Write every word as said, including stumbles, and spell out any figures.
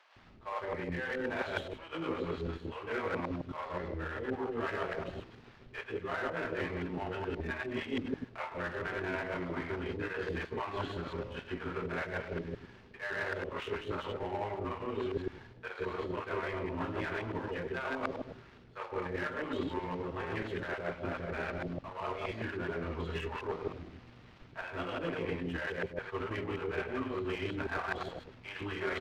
causing the area passes through the noses to slow down, causing very poor dryness. If the dry venting is more than ten feet, I would recommend having a weekly interstate sponsor system just because of the fact that the area has pushed such a long nose that it was looking more than more get down. So when the air moves along the lanes, you have that a lot easier than it was a short one. And another thing you can check is going to be where the bed nose leaves the house. Usually